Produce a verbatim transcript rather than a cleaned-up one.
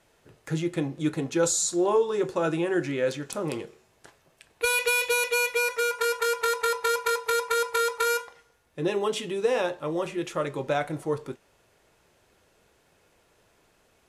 because you can, you can just slowly apply the energy as you're tonguing it. And then once you do that, I want you to try to go back and forth. But